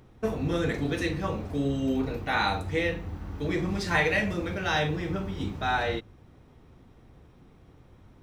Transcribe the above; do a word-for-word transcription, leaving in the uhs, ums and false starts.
เรื่องของมึงเนี่ยกูก็จะเป็นเรื่องของกูต่างๆเพศกูมีเพื่อนผู้ชายก็ได้มึงไม่เป็นไรมึงมีเพื่อนผู้หญิงไป